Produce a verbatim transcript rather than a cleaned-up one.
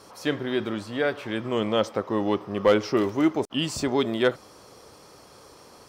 Всем привет, друзья! Очередной наш такой вот небольшой выпуск. И сегодня я